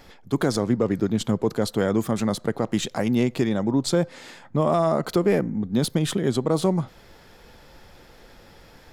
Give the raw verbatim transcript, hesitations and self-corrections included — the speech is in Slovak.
dokázal vybaviť do dnešného podcastu. Ja dúfam, že nás prekvapíš aj niekedy na budúce. No a kto vie, dnes sme išli aj s obrazom?